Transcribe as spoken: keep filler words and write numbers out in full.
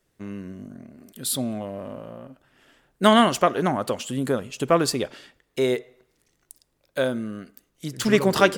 sont... Euh... Non, non, non, je parle... Non, attends, je te dis une connerie. Je te parle de Sega. Et euh, tous les contrats... Qui...